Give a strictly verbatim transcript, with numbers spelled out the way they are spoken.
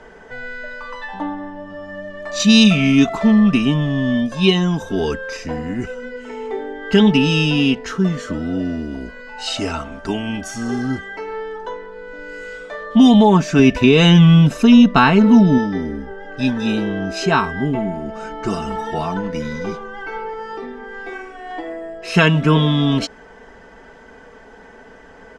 积雨空林烟火迟，蒸梨炊熟向东滋。漠漠水田飞白鹭，阴阴夏木转黄鹂。山中